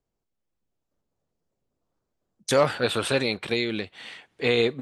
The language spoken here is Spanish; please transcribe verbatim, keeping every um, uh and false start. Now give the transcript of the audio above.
Oh, eso sería increíble. Eh,